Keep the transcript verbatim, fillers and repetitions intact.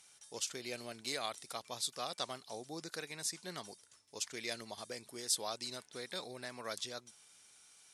ඔස්ට්‍රේලියානුවන්ගේ ආර්ථික අපහසුතා තමන් අවබෝධ කරගෙන සිටින නමුත් ඔස්ට්‍රේලියානු මහ බැංකුවේ ස්වාධීනත්වයට ඕනෑම රජයක්